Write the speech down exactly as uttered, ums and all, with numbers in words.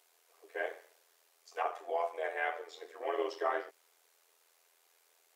Okay? It's not too often that happens. And if you're one of those guys